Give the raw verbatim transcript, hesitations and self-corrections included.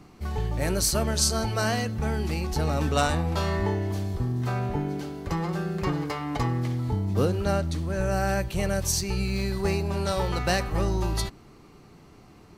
and the summer sun might burn me till I'm blind, but not to where I cannot see you waiting on the back roads.